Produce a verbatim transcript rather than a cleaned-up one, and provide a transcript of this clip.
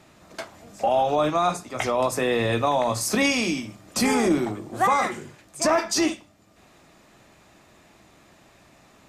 思います。いきますよ、せーの、スリー、ツー、ワン、ジャッジ。